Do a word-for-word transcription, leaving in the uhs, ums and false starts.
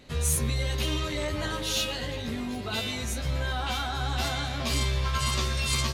Světlo je naše ljubavi znám.